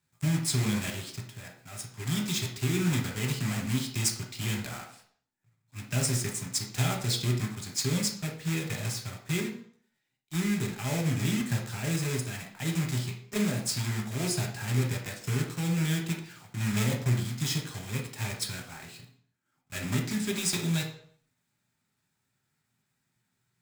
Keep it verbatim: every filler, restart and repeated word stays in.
Buhzonen errichtet werden, also politische Themen, über welche man nicht diskutieren darf. Und das ist jetzt ein Zitat, das steht im Positionspapier der S V P. In den Augen linker Kreise ist eine eigentliche Umerziehung großer Teile der Bevölkerung nötig, um mehr politische Korrektheit zu erreichen. Und ein Mittel für diese Umerziehung